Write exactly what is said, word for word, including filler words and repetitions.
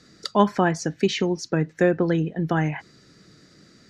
Off-ice officials, both verbally and via